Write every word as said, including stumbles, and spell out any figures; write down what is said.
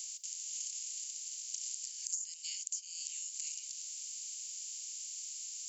Занятие йогой.